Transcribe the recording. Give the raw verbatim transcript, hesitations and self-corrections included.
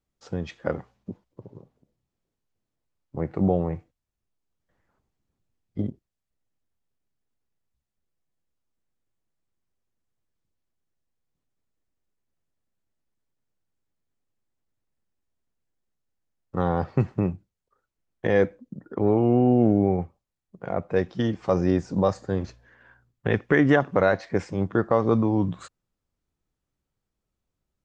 Bastante, cara. Muito bom, hein? E, ah, é, eu até que fazia isso bastante. Mas perdi a prática, assim, por causa do, dos